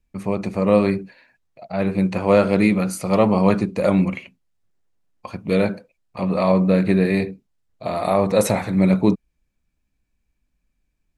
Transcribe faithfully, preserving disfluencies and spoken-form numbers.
في وقت فراغي، عارف انت هواية غريبة هتستغربها، هواية التأمل. واخد بالك؟ أقعد أقعد بقى كده ايه، اقعد اسرح في الملكوت.